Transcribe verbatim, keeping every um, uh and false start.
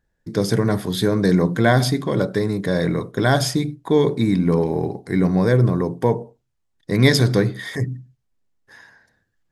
Necesito hacer una fusión de lo clásico, la técnica de lo clásico y lo, y lo moderno, lo pop. En eso estoy.